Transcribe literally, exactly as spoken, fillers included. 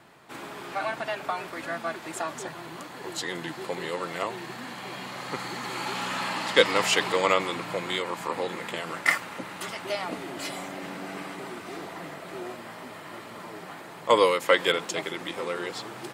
Might want to put down the phone before you drive by the police officer. What's he going to do, pull me over now? He's got enough shit going on than to pull me over for holding the camera. Put it down. Although if I get a ticket, it'd be hilarious.